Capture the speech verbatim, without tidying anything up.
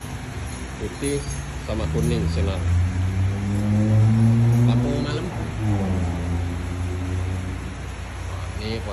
putih sama kuning sinar. Lampu malam. Ini